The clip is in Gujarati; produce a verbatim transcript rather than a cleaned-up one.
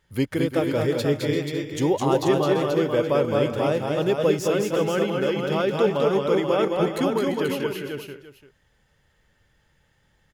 વિક્રેતા કહે છે કે, જો આજે મારે કોઈ વેપાર નહીં થાય અને પૈસાની કમાણી નહીં થાય તો મારો પરિવાર ભૂખ્યો મરી જશે.